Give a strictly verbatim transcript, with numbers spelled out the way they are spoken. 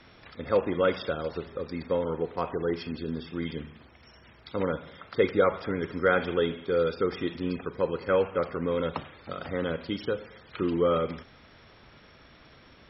and healthy lifestyles of, of these vulnerable populations in this region. I want to take the opportunity to congratulate uh, Associate Dean for Public Health, Doctor Mona uh, Hanna-Attisha, who um,